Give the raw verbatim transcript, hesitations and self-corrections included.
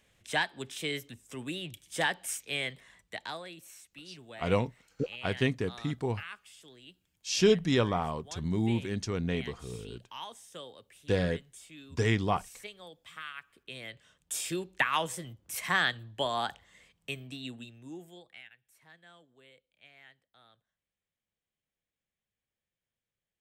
Jut, which is the three juts in the L A Speedway. I don't. And, I think that people um, actually should be allowed to move into a neighborhood that they like. Single pack in two thousand ten, but in the removal antenna with and um